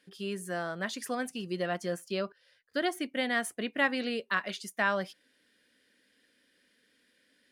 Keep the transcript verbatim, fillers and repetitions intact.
z našich slovenských vydavateľstiev, ktoré si pre nás pripravili a ešte stále